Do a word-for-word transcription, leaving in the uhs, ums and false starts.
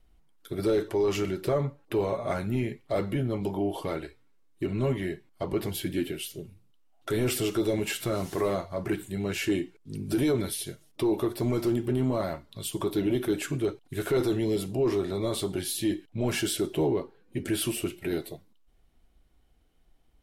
Когда их положили там, то они обильно благоухали, и многие об этом свидетельствовали. Конечно же, когда мы читаем про обретение мощей древности, то как-то мы этого не понимаем, насколько это великое чудо и какая-то милость Божия для нас обрести мощи святого и присутствовать при этом.